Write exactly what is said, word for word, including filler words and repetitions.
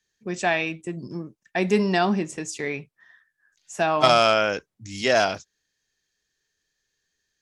which I didn't I didn't know his history. So uh yeah.